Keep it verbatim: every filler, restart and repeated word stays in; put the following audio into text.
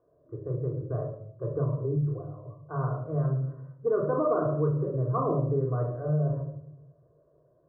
to say things that, that don't age well. Uh, and, you know, some of us were sitting at home being like, uh,